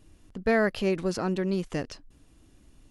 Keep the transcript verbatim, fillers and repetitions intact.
The barricade was underneath it.